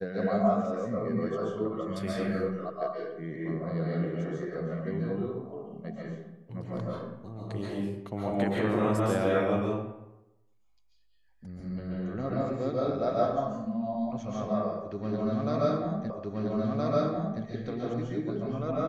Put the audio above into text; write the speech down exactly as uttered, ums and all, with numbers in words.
te llama la atención y viendo eso, televisión Sí, sí. española, y bueno, yo veo mucho espectáculos de Euro, me flipa, me flipa. Ok. ¿Cómo qué problemas te ha dado? Mm, El problema principal, la alarma no, no sonaba. Y tú pones una alarma, tienes que irte a algún sitio, pones una alarma.